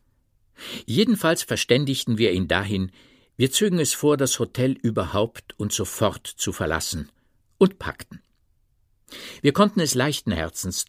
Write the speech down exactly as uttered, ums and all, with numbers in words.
Jedenfalls verständigten wir ihn dahin, wir zögen es vor, das Hotel überhaupt und sofort zu verlassen, und packten. Wir konnten es leichten Herzens